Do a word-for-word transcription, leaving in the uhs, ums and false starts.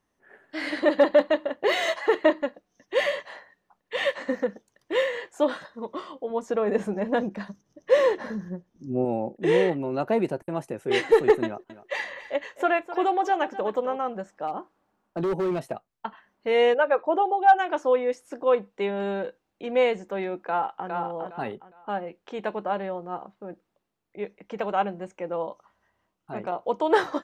そう、面白いですね、なんか。もう、もう、もう中指立てましたよ、そい、そいつには。え、それ子供じゃなくて大人なんですか？両方いました。あ、へえ、なんか子供がなんかそういうしつこいっていうイメージというか、あの、はい、はい、聞いたことあるようなふう、聞いたことあるんですけど、なんか大人は